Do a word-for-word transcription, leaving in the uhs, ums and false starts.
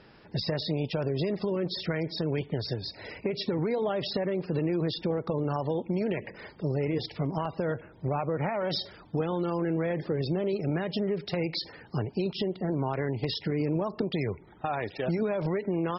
assessing each other's influence, strengths, and weaknesses. It's the real-life setting for the new historical novel Munich, the latest from author Robert Harris, well known and read for his many imaginative takes on ancient and modern history. And welcome to you. Hi, Jeff. You have written